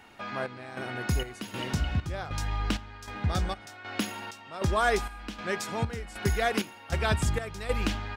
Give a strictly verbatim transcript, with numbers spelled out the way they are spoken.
My man on the case. Yeah. My, my, my wife makes homemade spaghetti. I got Scagnetti.